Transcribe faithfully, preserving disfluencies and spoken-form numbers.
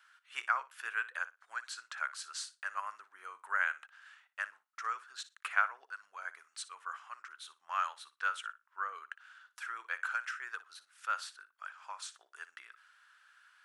He outfitted at points in Texas and on the Rio Grande, and drove his cattle and wagons over hundreds of miles of desert road through a country that was infested by hostile Indians.